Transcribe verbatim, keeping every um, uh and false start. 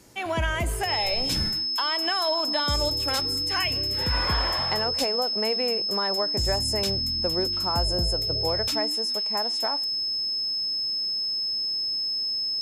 When I say I know Donald Trump's type. And okay, look, maybe my work addressing the root causes of the border crisis were catastrophic.